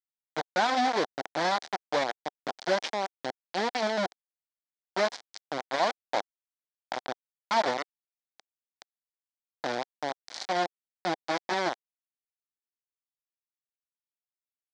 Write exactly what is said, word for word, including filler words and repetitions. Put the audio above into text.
The value of the massive wealth of possession and union rests in large part on the power and self-reliance.